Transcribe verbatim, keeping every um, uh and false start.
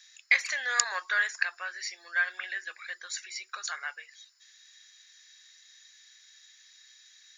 Este nuevo motor es capaz de simular miles de objetos físicos a la vez.